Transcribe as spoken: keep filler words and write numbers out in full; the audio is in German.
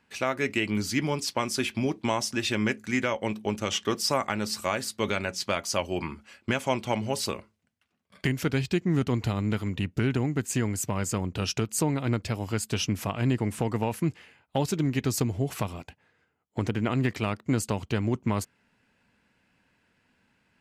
Klage gegen siebenundzwanzig mutmaßliche Mitglieder und Unterstützer eines Reichsbürgernetzwerks erhoben. Mehr von Tom Husse. Den Verdächtigen wird unter anderem die Bildung bzw. Unterstützung einer terroristischen Vereinigung vorgeworfen. Außerdem geht es um Hochverrat. Unter den Angeklagten ist auch der mutmaßliche